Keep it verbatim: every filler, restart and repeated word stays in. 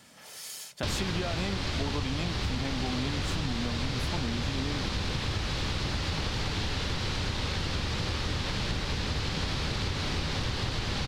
자, 실비아님, 오도리님, 김행복님, 신문영님, 손은지님.